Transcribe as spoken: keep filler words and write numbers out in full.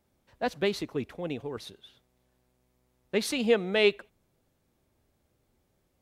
That's basically twenty horses. They see him make